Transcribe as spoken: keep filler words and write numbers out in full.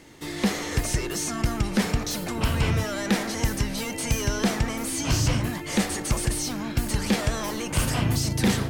C'est le sang dans mes veines qui bouille et me ramène vers de vieux théorèmes. Même si j'aime cette sensation de rien à l'extrême, j'ai toujours